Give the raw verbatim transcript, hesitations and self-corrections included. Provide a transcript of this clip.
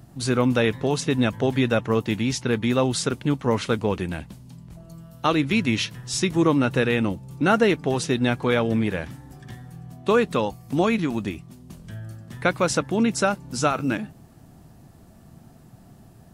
obzirom da je posljednja pobjeda protiv Istre bila u srpnju prošle godine. Ali vidiš, sigurom na terenu, nada je posljednja koja umire. To je to, moji ljudi. Kakva sapunica, zar ne?